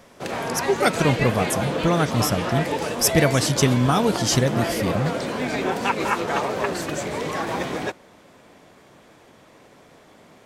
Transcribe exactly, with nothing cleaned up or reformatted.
Spółka, którą prowadzę, Plona Consulting, wspiera właścicieli małych i średnich firm